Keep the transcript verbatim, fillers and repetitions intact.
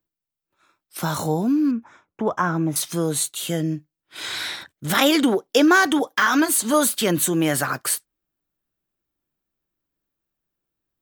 Warum, du armes Würstchen? Weil du immer du armes Würstchen zu mir sagst.